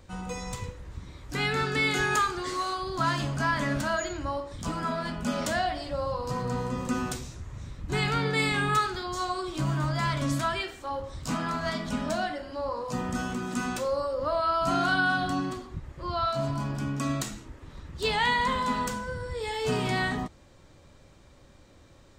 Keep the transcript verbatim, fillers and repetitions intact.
Mirror, mirror on the wall, why you gotta hurt him more? You know that they hurt it all. Mirror, mirror on the wall, you know that it's all your fault. You know that you hurt him more. Oh, oh, oh, oh. Yeah.